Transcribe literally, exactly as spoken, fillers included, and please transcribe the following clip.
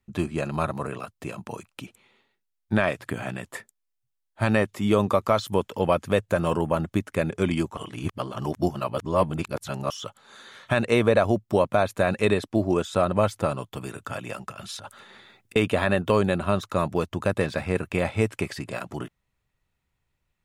tyhjän marmorilattian poikki. Näetkö hänet? Hänet, jonka kasvot ovat vettä noruvan pitkän öljykaliipalla nupuhnavat lavnikatsangassa. Hän ei vedä huppua päästään edes puhuessaan vastaanottovirkailijan kanssa, eikä hänen toinen hanskaan puettu kätensä herkeä hetkeksikään puri.